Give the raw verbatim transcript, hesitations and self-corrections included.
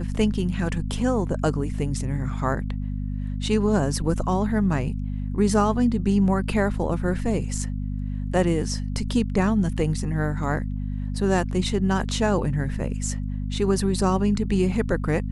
of thinking how to kill the ugly things in her heart, she was, with all her might, resolving to be more careful of her face, that is, to keep down the things in her heart so that they should not show in her face. She was resolving to be a hypocrite